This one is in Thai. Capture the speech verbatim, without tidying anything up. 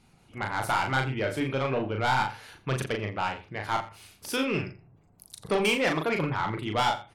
มหาศาลมากทีเดียวซึ่งก็ต้องดูกันว่ามันจะเป็นอย่างไรนะครับซึ่งตรงนี้เนี่ยมันก็มีคำถามบางทีว่า